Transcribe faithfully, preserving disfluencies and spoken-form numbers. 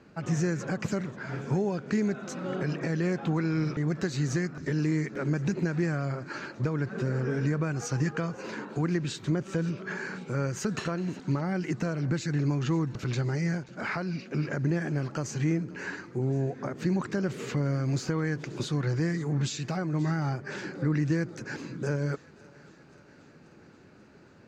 اعتزاز أكثر هو قيمة الآلات والتجهيزات اللي مدتنا بها دولة اليابان الصديقة، واللي باش تمثل صدقا مع الإطار البشري الموجود في الجمعية حل أبنائنا القاصرين وفي مختلف مستويات القصور هذه، وباش يتعاملوا معها الوليدات